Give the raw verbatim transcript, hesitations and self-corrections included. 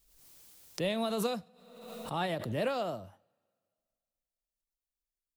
電話だぞ。早く出ろ。